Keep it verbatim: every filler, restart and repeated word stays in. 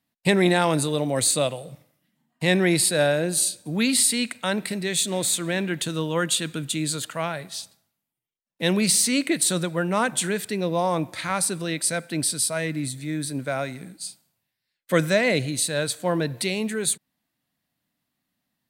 Henry Nouwen's a little more subtle. Henry says, we seek unconditional surrender to the lordship of Jesus Christ. And we seek it so that we're not drifting along passively accepting society's views and values. For they, he says, form a dangerous